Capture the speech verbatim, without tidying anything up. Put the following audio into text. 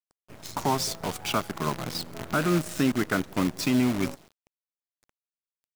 cause of traffic robbers. I don't think we can continue with